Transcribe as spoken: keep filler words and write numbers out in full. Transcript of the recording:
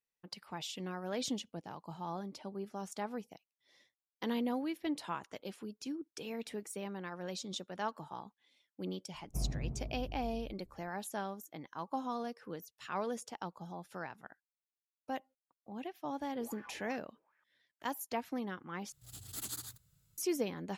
to question our relationship with alcohol until we've lost everything. And I know we've been taught that if we do dare to examine our relationship with alcohol, we need to head straight to A A and declare ourselves an alcoholic who is powerless to alcohol forever. But what if all that isn't true? That's definitely not my... Suzanne, the